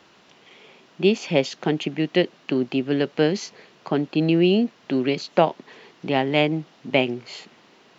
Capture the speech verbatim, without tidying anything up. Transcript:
This has contributed to developers continuing to restock their land banks.